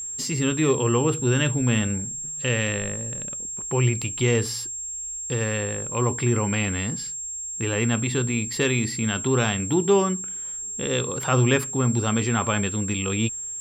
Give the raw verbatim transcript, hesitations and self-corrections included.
είναι ότι ο, ο λόγος που δεν έχουμε ε, πολιτικές ε, ολοκληρωμένες, δηλαδή να πεις ότι ξέρεις η Natura εν τούτον, ε, θα δουλεύουμε που θα μέχρι να πάμε με τον τη λογική.